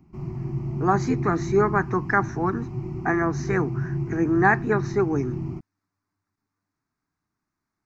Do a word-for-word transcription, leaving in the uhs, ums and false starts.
La situació va tocar fons en el seu regnat i el següent.